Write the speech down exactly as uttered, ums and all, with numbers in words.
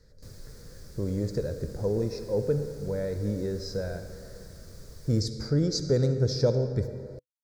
who used it at the Polish Open, where he is uh, he's pre-spinning the shuttle be